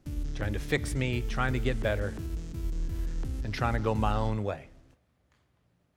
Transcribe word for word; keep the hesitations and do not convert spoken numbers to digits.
trying to fix me, trying to get better, and trying to go my own way.